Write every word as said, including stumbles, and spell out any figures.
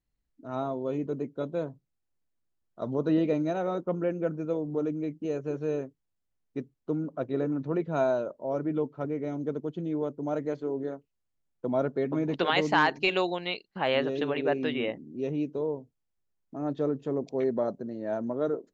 हाँ वही तो दिक्कत है। अब वो तो यही कहेंगे ना, अगर कंप्लेन कर दी तो वो बोलेंगे कि ऐसे ऐसे, कि तुम अकेले ने थोड़ी खाया है, और भी लोग खा के गए, उनके तो कुछ नहीं हुआ, तुम्हारा कैसे हो गया? तुम्हारे पेट में ही अब दिक्कत तुम्हारे होगी। साथ के लोगों ने खाया है, सबसे यही बड़ी बात तो ये है। यही यही तो। हाँ चलो चलो कोई बात नहीं यार, मगर